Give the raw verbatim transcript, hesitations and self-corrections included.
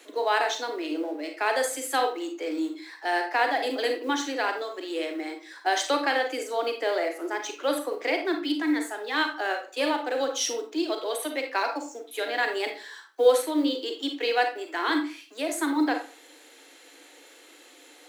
odgovaraš na mailove, kada si sa obitelji, kada imaš li radno vrijeme, što kada ti zvoni telefon. Znači, kroz konkretna pitanja sam ja htjela prvo čuti od osobe kako funkcionira njen poslovni i privatni dan, jer sam onda